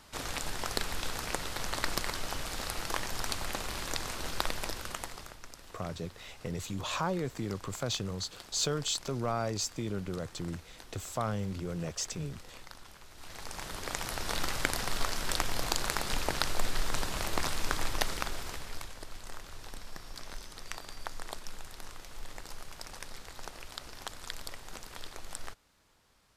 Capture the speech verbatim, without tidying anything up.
Project. And if you hire theater professionals, search the Rise Theater Directory to find your next team.